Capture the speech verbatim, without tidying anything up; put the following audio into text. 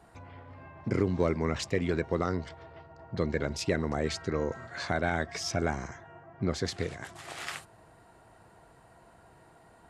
rumbo al monasterio de Podang, donde el anciano maestro Harak Salah nos espera.